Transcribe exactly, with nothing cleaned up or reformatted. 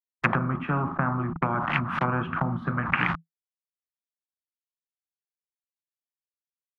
at the Mitchell family plot in Forest Home Cemetery.